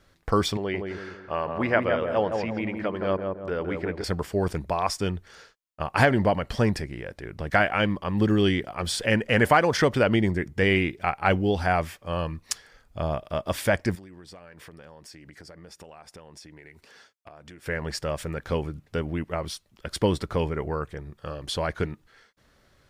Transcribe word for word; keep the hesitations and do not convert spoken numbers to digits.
personally. Um, we have an L N C meeting coming up the weekend of December fourth in Boston. Uh, I haven't even bought my plane ticket yet, dude. Like I, I'm, I'm literally, I'm, and and if I don't show up to that meeting, they, I, I will have um, uh, uh, effectively resigned from the L N C because I missed the last L N C meeting uh, due to family stuff and the COVID that we, I was exposed to COVID at work, and um, so I couldn't,